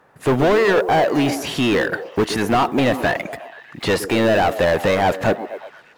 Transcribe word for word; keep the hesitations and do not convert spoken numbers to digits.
The Warrior, at least here, which does not mean a thing. Just getting that out there. They have put